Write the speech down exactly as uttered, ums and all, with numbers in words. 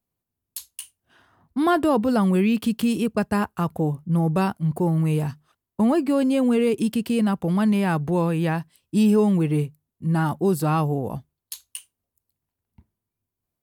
Mmadụ ọbụla nwere ikike ịkpata akụ na ụba nke onwe ya. O nweghị onye nwere ikike ịnapụ nwanne ya abụọ ya ihe o nwere n'ụzọ aghụghọ.